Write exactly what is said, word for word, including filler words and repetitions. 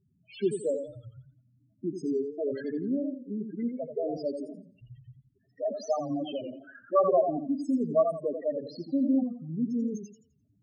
чисто пиццевые формы и клик остался один. Как в самом начале. Квадратные пиксели, двадцать пять кадров в секунду, длительность